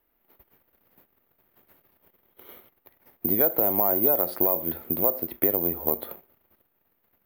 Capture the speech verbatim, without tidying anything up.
девятое мая, Ярославль, двадцать первый год.